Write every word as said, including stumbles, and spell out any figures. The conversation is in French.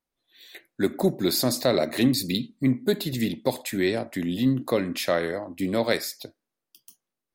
Le couple s'installe à Grimsby, une petite ville portuaire du Lincolnshire du Nord-Est.